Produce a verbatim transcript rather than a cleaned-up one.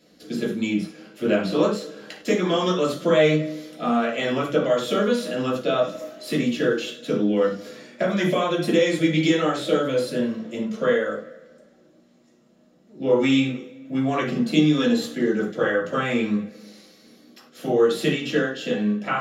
specific needs for them. So let's take a moment, let's pray, uh, and lift up our service and lift up City Church to the Lord. Heavenly Father, today as we begin our service in, in prayer, Lord, we, we want to continue in a spirit of prayer, praying for City Church and